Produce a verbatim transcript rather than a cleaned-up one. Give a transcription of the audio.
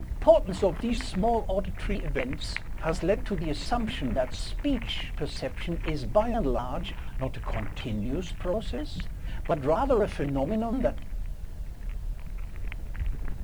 importance of these small auditory events has led to the assumption that speech perception is by and large not a continuous process, but rather a phenomenon that